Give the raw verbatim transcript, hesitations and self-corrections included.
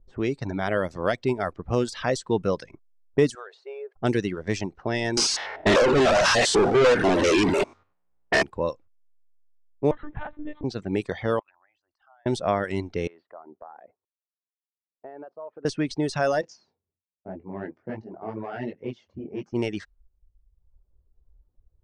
this week in the matter of erecting our proposed high school building. Bids were received under the revision plans and opened by the high school board Monday evening. End quote. More from past editions of the Meeker Herald and Rangeley Times are in days gone by. And that's all for this week's news highlights. Find more in print and online at H T eighteen eighty-four.